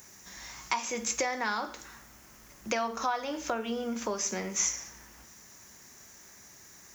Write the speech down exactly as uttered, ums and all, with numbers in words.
As it turned out, they were calling for reinforcements.